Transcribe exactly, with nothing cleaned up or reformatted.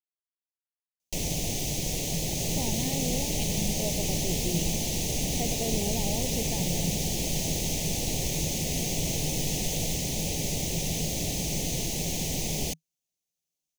ก่อนหน้านี้เห็นทำตัวปกติดีใครจะไปรู้ล่ะว่าคิดแบบนั้น